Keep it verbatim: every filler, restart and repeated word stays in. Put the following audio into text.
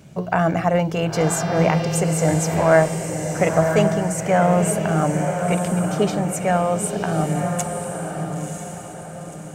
Um, how to engage as really active citizens for critical thinking skills, um, good communication skills, um,